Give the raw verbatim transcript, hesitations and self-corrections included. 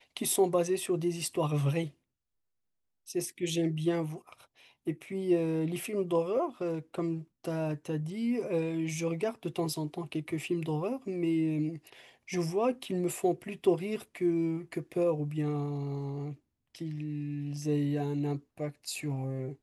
qui sont basées sur des histoires vraies. C'est ce que j'aime bien voir. Et puis, euh, les films d'horreur, euh, comme tu as dit, euh, je regarde de temps en temps quelques films d'horreur, mais euh, je vois qu'ils me font plutôt rire que, que peur, ou bien qu'ils aient un impact sur, euh,